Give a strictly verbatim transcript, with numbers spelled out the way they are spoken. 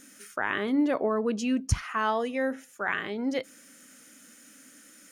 friend, or would you tell your friend